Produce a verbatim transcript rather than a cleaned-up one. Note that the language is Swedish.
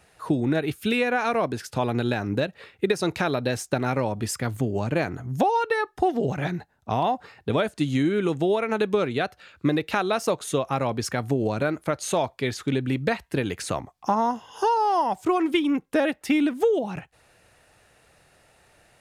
i flera arabisktalande länder i det som kallades den arabiska våren. Var det på våren? Ja, det var efter jul och våren hade börjat, men det kallas också arabiska våren för att saker skulle bli bättre liksom. Aha, från vinter till vår.